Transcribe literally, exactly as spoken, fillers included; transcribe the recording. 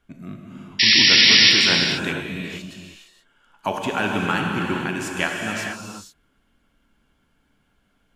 und unterdrückte seine Bedenken nicht. Auch die Allgemeinbildung eines Gärtners